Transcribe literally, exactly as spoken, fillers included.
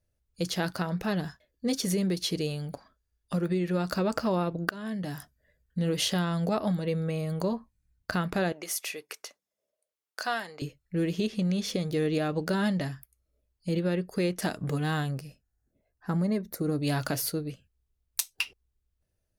ekya Kampala n'ekizimbe kiraingwa. Orubiri rwa Kabaka wa Buganda nirushangwa omuri Mengo, Kampala District kandi ruri haihi n'ishengyero rya Buganda eri barikweta Bulange hamwe n'ebituuro bya Kasubi.